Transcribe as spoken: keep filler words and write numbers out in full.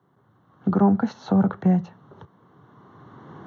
громкость сорок пять